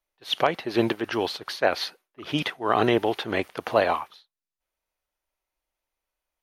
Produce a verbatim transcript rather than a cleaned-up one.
Despite his individual success, the Heat were unable to make the playoffs.